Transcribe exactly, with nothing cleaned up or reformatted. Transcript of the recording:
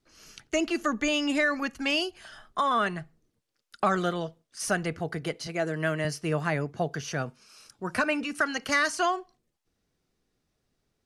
Thank you for being here with me on our little Sunday polka get-together known as the Ohio Polka Show. We're coming to you from the castle.